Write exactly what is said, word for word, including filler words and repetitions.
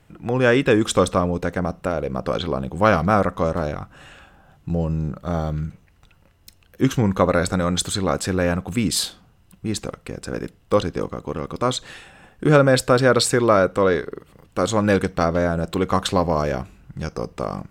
mulla jäi itse yksitoista aamua tekemättä, eli mä toin silloin niin kuin vajaa mäyräkoira, ja mun, äm, yksi mun kavereistani onnistui sillä, että sille ei jäänyt kuin viisi, viisi tölkkiä, että se veti tosi tiukaa kurilla, kun taas yhdellä meistä taisi jäädä sillä, että oli, taisi olla neljäkymmentä päivää jäänyt, että tuli kaksi lavaa, ja, ja tota,